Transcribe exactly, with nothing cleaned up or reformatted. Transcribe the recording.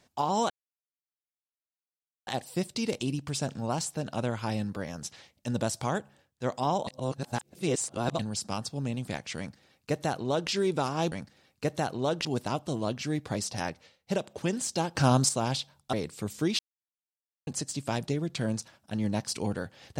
all at fifty to eighty percent less than other high-end brands. And the best part? They're all in responsible manufacturing. Get that luxury vibe. Get that luxury without the luxury price tag. Hit up quince.com slash upgrade for free sixty-five day returns on your next order.